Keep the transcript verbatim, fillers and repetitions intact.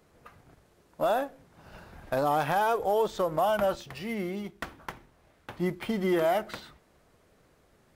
right? And I have also minus g dp dx